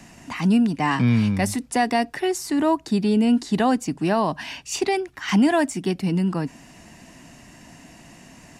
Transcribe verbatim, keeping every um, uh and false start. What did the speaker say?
단위입니다. 음. 그러니까 숫자가 클수록 길이는 길어지고요. 실은 가늘어지게 되는 거죠.